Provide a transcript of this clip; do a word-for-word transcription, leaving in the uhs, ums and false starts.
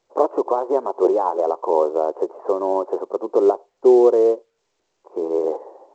approccio quasi amatoriale alla cosa, cioè ci sono, c'è soprattutto l'attore che